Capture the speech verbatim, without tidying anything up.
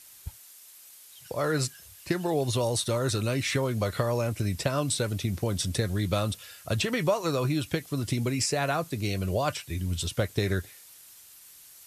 As far as Timberwolves All-Stars, a nice showing by Karl Anthony Towns, seventeen points and ten rebounds. Uh, Jimmy Butler, though, he was picked for the team, but he sat out the game and watched it. He was a spectator